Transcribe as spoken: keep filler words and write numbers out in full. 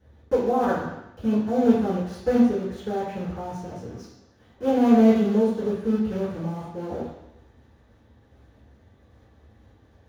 But water came only from expensive extraction processes. And I imagine most of the food came from off-world.